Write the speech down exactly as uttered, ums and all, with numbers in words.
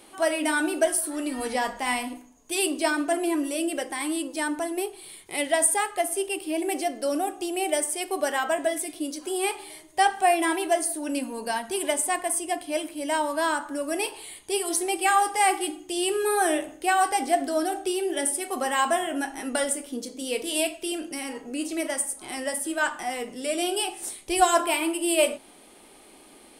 परिणामी बल शून्य हो जाता है। तो एग्जाम्पल में हम लेंगे, बताएंगे एग्जाम्पल में, रस्साकसी के खेल में जब दोनों टीमें रस्से को बराबर बल से खींचती हैं तब परिणामी बल शून्य होगा। ठीक, रस्साकसी का खेल खेला होगा आप लोगों ने। ठीक, उसमें क्या होता है कि टीम क्या होता है, जब दोनों टीम रस्से को बराबर बल से खींचती है। ठीक, एक टीम बीच में रस रस्सी ले लेंगे, ठीक, और कहेंगे कि ये